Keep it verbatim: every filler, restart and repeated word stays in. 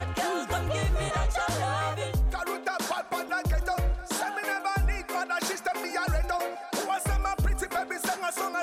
Girl, come give me that your loving. Karuta papa na ghetto. Say me never need man, and she step me a reno. Who was my pretty baby, sang a song.